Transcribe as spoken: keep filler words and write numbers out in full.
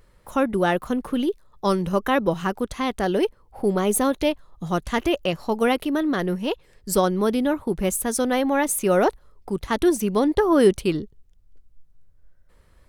কক্ষৰ দুৱাৰখন খুলি অন্ধকাৰ বহা কোঠা এটালৈ সোমাই যাওঁতে হঠাতে এশগৰাকীমান মানুহে জন্মদিনৰ শুভেচ্ছা জনাই মৰা চিঞৰত কোঠাটো জীৱন্ত হৈ উঠিল।